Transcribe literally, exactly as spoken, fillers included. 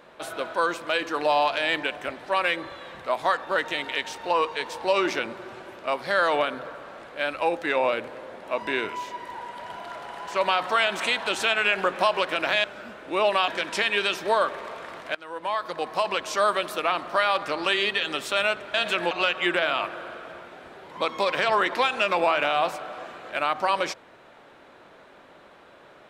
The first major law aimed at confronting the heartbreaking explo- explosion of heroin and opioid abuse. So, my friends, keep the Senate in Republican hands. We'll not continue this work. And the remarkable public servants that I'm proud to lead in the Senate and will let you down. But put Hillary Clinton in the White House, and I promise you